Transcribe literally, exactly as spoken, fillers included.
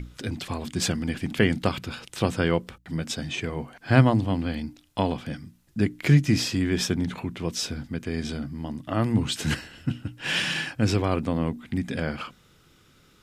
En twaalf december negentien tweeëntachtig trad hij op met zijn show Herman van Veen, All of Him. De critici wisten niet goed wat ze met deze man aan moesten. En ze waren dan ook niet erg